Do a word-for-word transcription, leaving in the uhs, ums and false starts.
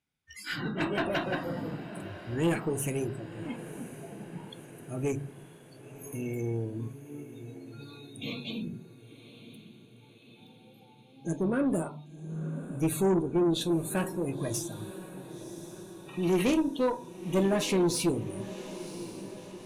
Menos conferencia. Ok. Eh, la domanda di fondo che mi sono fatto è questa: l'evento dell'ascensione